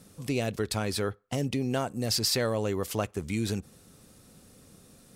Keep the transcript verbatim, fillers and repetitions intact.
the advertiser and do not necessarily reflect the views and